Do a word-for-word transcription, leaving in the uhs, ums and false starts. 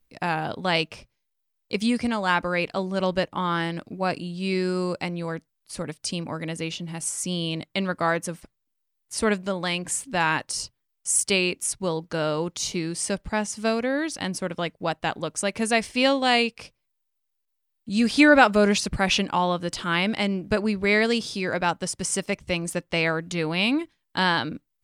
uh, like if you can elaborate a little bit on what you and your sort of team organization has seen in regards of sort of the lengths that states will go to suppress voters and sort of like what that looks like. Because I feel like you hear about voter suppression all of the time, and but we rarely hear about the specific things that they are doing. Um,